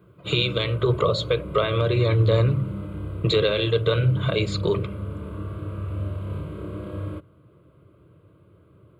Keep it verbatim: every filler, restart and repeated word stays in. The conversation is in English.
He went to Prospect Primary and then Geraldton High School.